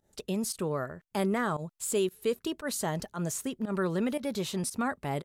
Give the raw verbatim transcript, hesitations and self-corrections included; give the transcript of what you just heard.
in-store. And now, save fifty percent on the Sleep Number limited edition smart bed,